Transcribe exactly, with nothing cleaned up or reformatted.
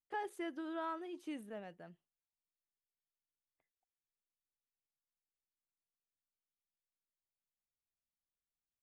Kasya Durağı'nı hiç izlemedim.